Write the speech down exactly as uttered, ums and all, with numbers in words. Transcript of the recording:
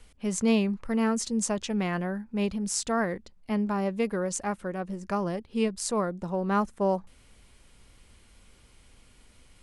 His name, pronounced in such a manner, made him start, and by a vigorous effort of his gullet he absorbed the whole mouthful.